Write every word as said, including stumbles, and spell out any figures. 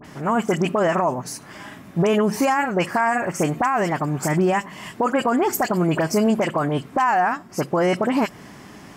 ¿no? Este tipo de robos. Denunciar, dejar sentado en la comisaría, porque con esta comunicación interconectada se puede, por ejemplo,